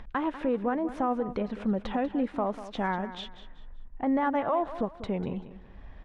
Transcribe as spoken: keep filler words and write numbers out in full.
I have freed one insolvent debtor from a totally false charge, and now they all flock to me.